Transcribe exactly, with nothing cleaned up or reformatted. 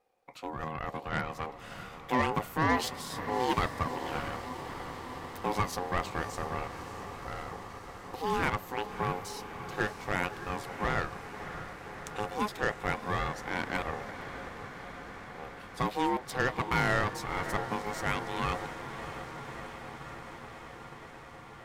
So we're going over there. So during the first unit that we had, I was at some restaurants that were, um, he had a frequent turret track as well. And his turret track was at Edo. So he would turn them out, uh, some business out the other.